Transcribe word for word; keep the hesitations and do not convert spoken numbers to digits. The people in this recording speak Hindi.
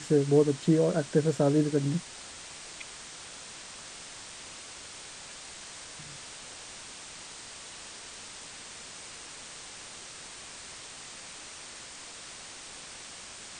से बहुत अच्छी और एक्टर से शादी भी करनी।